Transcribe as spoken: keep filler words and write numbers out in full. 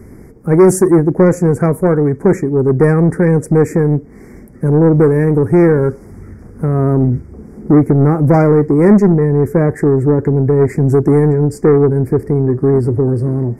I guess the question is, how far do we push it with a down transmission and a little bit of angle here? Um, we can not violate the engine manufacturer's recommendations that the engine stay within fifteen degrees of horizontal.